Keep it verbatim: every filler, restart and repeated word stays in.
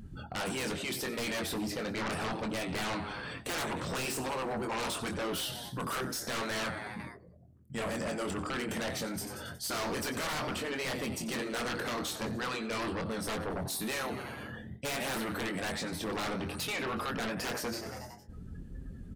Uh, he is a Houston native, so he's going to be able to help again down, kind of replace a little bit what we lost with those recruits down there, you know, and, and those recruiting connections. So it's a good opportunity, I think, to get another coach that really knows what Lynn Seifert wants to do and has recruiting connections to allow them to continue to recruit down in Texas.